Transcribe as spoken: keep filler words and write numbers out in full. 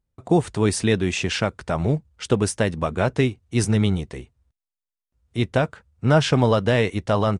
Каков твой следующий шаг к тому, чтобы стать богатой и знаменитой? Итак, наша молодая и талантливая